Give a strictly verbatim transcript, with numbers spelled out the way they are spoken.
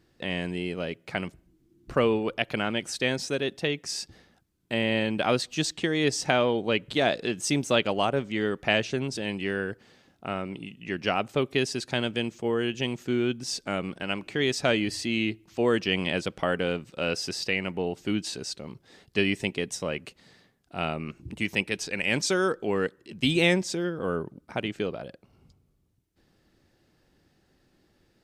and the like kind of pro-economic stance that it takes. And I was just curious how, like, yeah, it seems like a lot of your passions and your um, your job focus is kind of in foraging foods. Um, and I'm curious how you see foraging as a part of a sustainable food system. Do you think it's like, um, do you think it's an answer or the answer, or how do you feel about it?